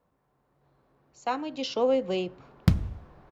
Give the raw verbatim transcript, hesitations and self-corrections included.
самый дешевый вейп